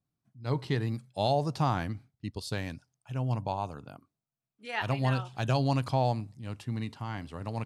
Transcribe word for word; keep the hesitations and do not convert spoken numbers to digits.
no kidding, all the time, people saying, I don't want to bother them. Yeah, I don't want to, I don't want to call them, you know, too many times, or I don't want